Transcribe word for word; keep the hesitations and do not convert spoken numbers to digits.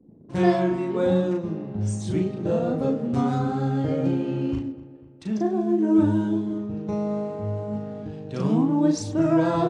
Fare thee well, sweet love of mine. Turn around, don't whisper out